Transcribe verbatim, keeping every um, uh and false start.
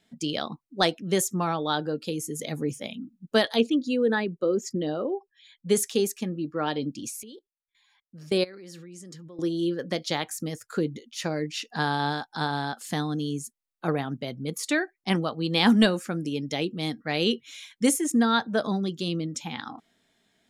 deal. Like this Mar-a-Lago case is everything. But I think you and I both know this case can be brought in D C. There is reason to believe that Jack Smith could charge uh, uh, felonies around Bedminster. And what we now know from the indictment, right? This is not the only game in town.